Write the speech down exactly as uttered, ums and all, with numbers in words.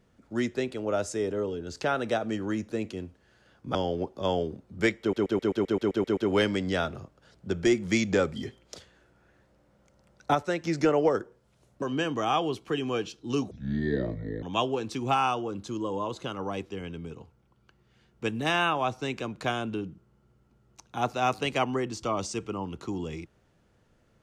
rethinking what I said earlier. It's kind of got me rethinking my own, on Victor Wembanyama, the big V W. I think he's going to work. Remember, I was pretty much Luke. Yeah, yeah. I wasn't too high, I wasn't too low. I was kind of right there in the middle. But now I think I'm kind of, I, th- I think I'm ready to start sipping on the Kool-Aid.